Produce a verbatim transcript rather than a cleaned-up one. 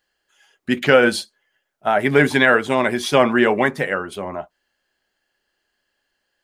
because uh, he lives in Arizona. His son, Rio, went to Arizona.